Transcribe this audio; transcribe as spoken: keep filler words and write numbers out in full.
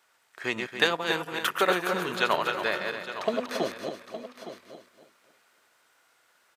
괜히 내가 보기에는 특별하게 큰 문제는 없는데 통풍